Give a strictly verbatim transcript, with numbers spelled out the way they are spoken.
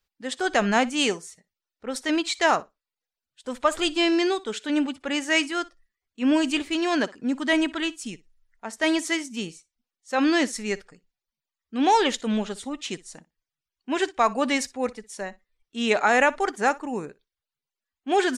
Да что там надеялся? Просто мечтал, что в последнюю минуту что-нибудь произойдет, и мой дельфиненок никуда не полетит, останется здесь, со мной и Светкой. Ну мало ли что может случиться. Может, погода испортится, и аэропорт закроют. Может,